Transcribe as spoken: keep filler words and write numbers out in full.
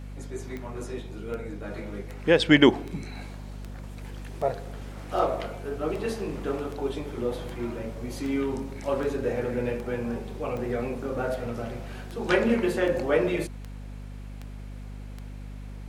Specific conversations regarding his batting? Like yes, we do. Uh, Ravi, just in terms of coaching philosophy, like we see you always at the head of the net when one of the younger batsmen are batting. So when do you decide, when do you